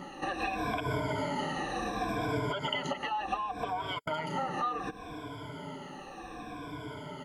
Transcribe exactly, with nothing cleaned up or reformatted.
Let's get the guys off the roof.